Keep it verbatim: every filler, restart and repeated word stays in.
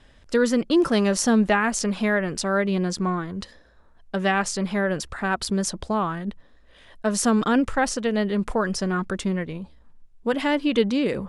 There was an inkling of some vast inheritance already in his mind, a vast inheritance perhaps misapplied, of some unprecedented importance and opportunity. What had he to do?